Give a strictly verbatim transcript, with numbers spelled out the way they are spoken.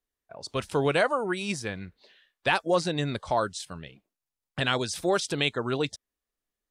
But for whatever reason, that wasn't in the cards for me. And I was forced to make a really